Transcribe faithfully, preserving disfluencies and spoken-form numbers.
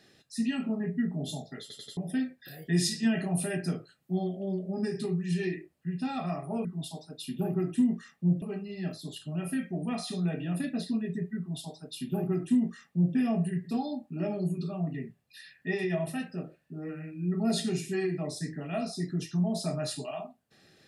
Si bien qu'on n'est plus concentré sur ce qu'on fait, et si bien qu'en fait, on, on, on est obligé plus tard à reconcentrer dessus. Donc tout, on peut revenir sur ce qu'on a fait pour voir si on l'a bien fait, parce qu'on n'était plus concentré dessus. Donc tout, on perd du temps là où on voudrait en gagner. Et en fait, euh, moi ce que je fais dans ces cas-là, c'est que je commence à m'asseoir,